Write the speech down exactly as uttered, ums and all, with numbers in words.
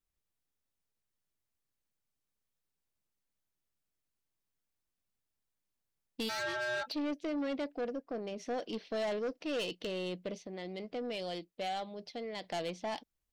Sí, yo estoy muy de acuerdo con eso y fue algo que, que personalmente me golpeaba mucho en la cabeza